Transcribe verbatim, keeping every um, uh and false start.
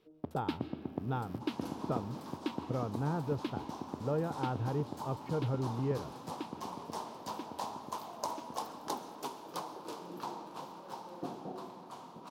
ता, नाम, तम र ना जस्ता लय आधारित अक्षरहरू लिएर